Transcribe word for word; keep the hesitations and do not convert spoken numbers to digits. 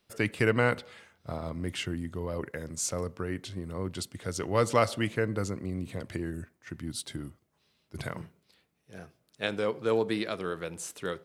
birthday, Kitimat. Uh, make sure you go out and celebrate. You know, just because it was last weekend doesn't mean you can't pay your tributes to the town. Yeah, and there, there will be other events throughout